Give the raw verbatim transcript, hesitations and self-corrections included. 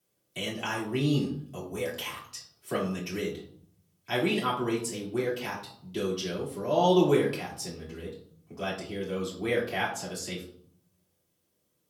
and Irene, a werecat from Madrid. Irene operates a werecat dojo for all the werecats in Madrid. I'm glad to hear those werecats have a safe